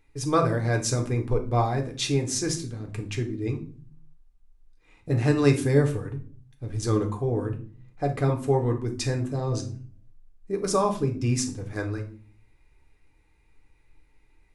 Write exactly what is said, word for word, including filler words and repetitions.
His mother had something put by that she insisted on contributing, and Henley Fairford, of his own accord, had come forward with ten thousand. It was awfully decent of Henley.